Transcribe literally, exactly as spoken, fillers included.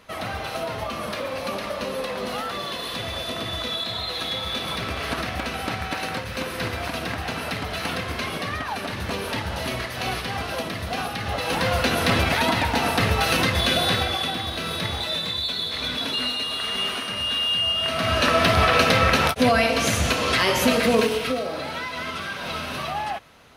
Points, I think for four.